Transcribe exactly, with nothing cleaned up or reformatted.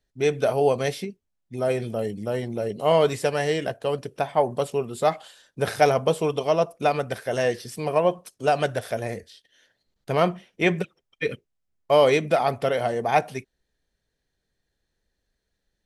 بيبدأ هو ماشي. لاين لاين لاين لاين، اه دي سما هي الاكونت بتاعها والباسورد صح. دخلها باسورد غلط، لا ما تدخلهاش. اسم غلط، لا ما تدخلهاش. تمام. يبدأ اه يبدأ عن طريقها يبعت لك